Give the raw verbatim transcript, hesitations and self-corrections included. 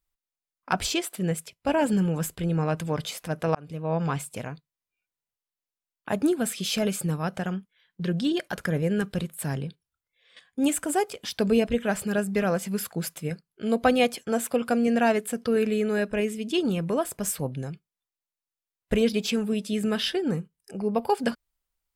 Общественность по-разному воспринимала творчество талантливого мастера. Одни восхищались новатором, другие откровенно порицали. Не сказать, чтобы я прекрасно разбиралась в искусстве, но понять, насколько мне нравится то или иное произведение, была способна. Прежде чем выйти из машины, глубоко вдохнула